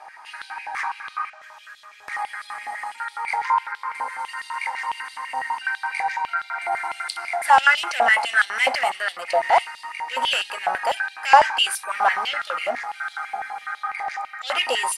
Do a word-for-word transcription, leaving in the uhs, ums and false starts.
സവാളയും ടൊമാറ്റോയും നന്നായിട്ട് വെന്ത് വന്നിട്ടുണ്ട്. ഇതിലേക്ക് നമുക്ക് കാൽ ടീസ്പൂൺ മഞ്ഞൾപ്പൊടിയും ഒരു ടീസ്പൂൺ